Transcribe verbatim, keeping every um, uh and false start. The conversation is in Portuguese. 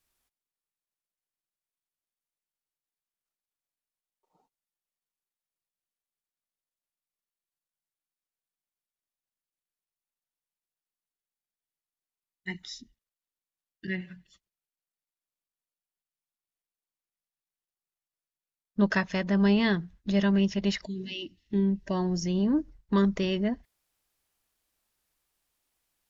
Aqui, né? No café da manhã, geralmente eles comem um pãozinho, manteiga.